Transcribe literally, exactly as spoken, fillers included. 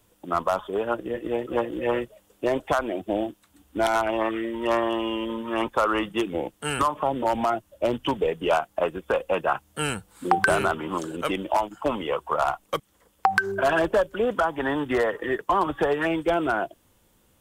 na ba so ye ye ye ye nka ne ho na ye encourage no no fa normal ento baby a as say eda na me no ndi on come ye kra eh say play back in India on say Ghana